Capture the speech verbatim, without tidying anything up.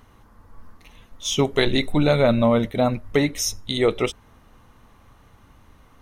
Su película ganó el Grand Prix y otros